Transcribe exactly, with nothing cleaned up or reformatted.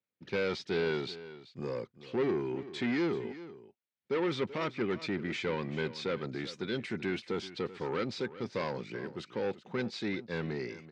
Test is the clue to you. There was a popular T V show in the mid seventies that introduced us to forensic pathology. It was called Quincy M E.